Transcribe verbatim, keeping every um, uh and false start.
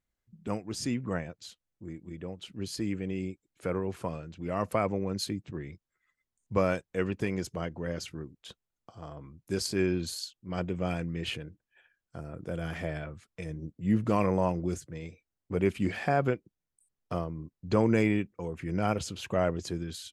don't receive grants. We, we don't receive any federal funds. We are five oh one c three, but everything is by grassroots. Um, this is my divine mission uh, that I have, and you've gone along with me. But if you haven't um, donated, or if you're not a subscriber to this